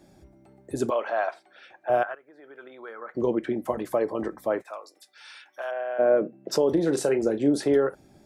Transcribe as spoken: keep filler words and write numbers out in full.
is about half. Uh, and it gives me a bit of leeway where I can go between forty-five hundred and five thousand. Uh, so these are the settings I'd use here.